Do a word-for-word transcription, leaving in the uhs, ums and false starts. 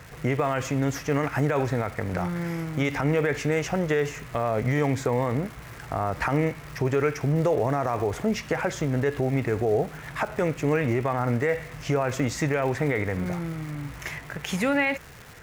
예방할 수 있는 수준은 아니라고 생각합니다. 음. 이 당뇨 백신의 현재 유용성은 당 조절을 좀 더 원활하고 손쉽게 할 수 있는 데 도움이 되고 합병증을 예방하는 데 기여할 수 있으리라고 생각이 됩니다. 음. 그 기존의